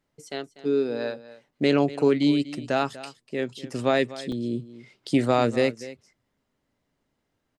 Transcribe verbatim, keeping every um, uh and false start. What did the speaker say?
C'est un peu euh, mélancolique, dark, il y a une petite vibe qui, qui va avec.